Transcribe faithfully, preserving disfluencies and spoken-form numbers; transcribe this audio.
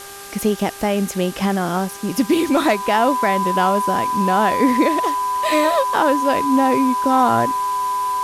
because he kept saying to me, can I ask you to be my girlfriend? And I was like, no. I was like, no, you can't.